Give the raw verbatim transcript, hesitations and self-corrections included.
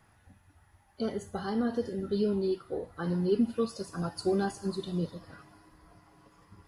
Er ist beheimatet im Rio Negro, einem Nebenfluss des Amazonas in Südamerika.